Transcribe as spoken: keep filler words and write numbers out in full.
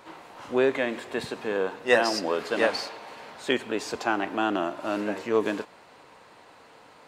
we're going to disappear yes. downwards in yes. a suitably satanic manner, and okay. you're going to